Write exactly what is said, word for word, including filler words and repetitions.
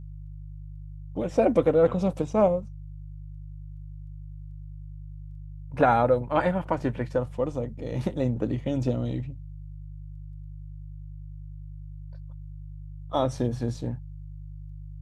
Puede ser, para cargar cosas pesadas. Claro, ah, es más fácil flexear fuerza que la inteligencia, maybe. Ah, sí, sí, sí.